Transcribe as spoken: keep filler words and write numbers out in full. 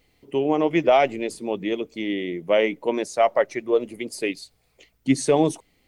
uma novidade nesse modelo que vai começar a partir do ano de vinte e seis, que são os